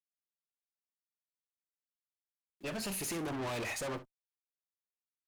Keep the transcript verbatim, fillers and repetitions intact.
يا باشا الفيسيه ده موبايل حسابك.